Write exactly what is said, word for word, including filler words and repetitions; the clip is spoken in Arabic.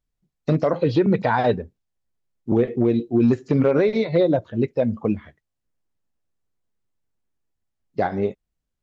انت روح الجيم كعاده، و- وال- والاستمراريه هي اللي هتخليك تعمل كل حاجه. يعني